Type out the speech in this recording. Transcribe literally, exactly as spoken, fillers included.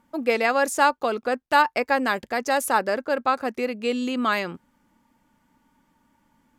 हांव गेल्या वर्सा कोलकत्ता एका नाटकाच्या सादर करपा खातीर गेल्ली मायम.